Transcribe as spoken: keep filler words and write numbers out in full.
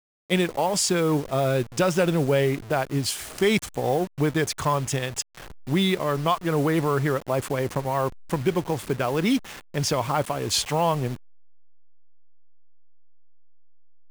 And it also uh, does that in a way that is faithful with its content. We are not going to waver here at Lifeway from our from biblical fidelity. And so Hi-Fi is strong in